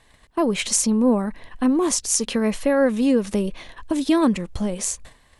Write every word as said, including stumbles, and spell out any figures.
I wish to see more. I must secure a fairer view of the, of yonder place.